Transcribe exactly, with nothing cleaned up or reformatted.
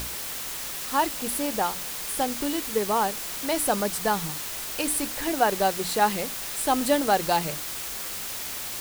ਹਰ ਕਿਸੇ ਦਾ ਸੰਤੁਲਿਤ ਵਿਵਹਾਰ ਮੈਂ ਸਮਝਦਾ ਹਾਂ। ਇਹ ਸਿੱਖਣ ਵਰਗਾ ਵਿਸ਼ਾ ਹੈ, ਸਮਝਣ ਵਰਗਾ ਹੈ।